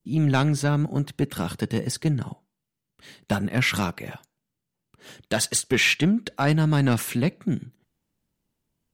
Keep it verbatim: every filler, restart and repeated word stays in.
ihm langsam und betrachtete es genau. Dann erschrak er. »Das ist bestimmt einer meiner Flecken.«